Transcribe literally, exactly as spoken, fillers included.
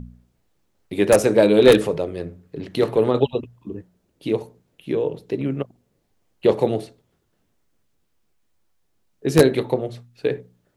Y que está cerca de lo del Elfo también. El kiosco, no me acuerdo el nombre. Kios, kios, tenía un nombre. Kioscomus. Ese era el Kioscomus, sí.